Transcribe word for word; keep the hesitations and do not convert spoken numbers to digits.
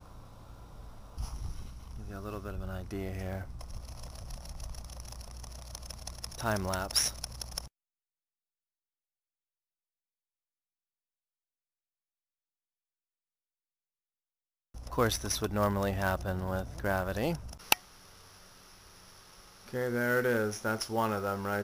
Give you a little bit of an idea here. Time lapse. Of course, this would normally happen with gravity. Okay, there it is. That's one of them right